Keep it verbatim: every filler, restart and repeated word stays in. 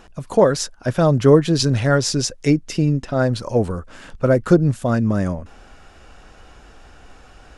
Of course, I found George's and Harris's eighteen times over, but I couldn't find my own.